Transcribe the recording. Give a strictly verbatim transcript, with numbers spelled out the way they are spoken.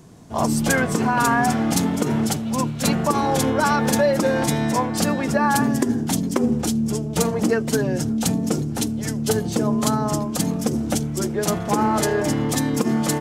Our spirits high, we'll keep on rocking, baby, until we die. So when we get there, you bet your mom, we're gonna party.